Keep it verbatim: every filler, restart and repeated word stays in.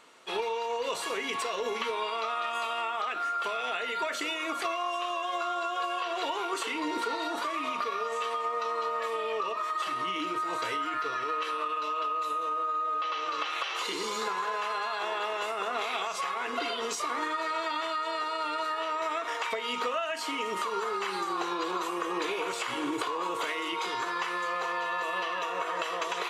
岁走远，百国幸福，幸福飞歌，幸福飞歌。听那山顶上飞歌幸福，幸福飞歌。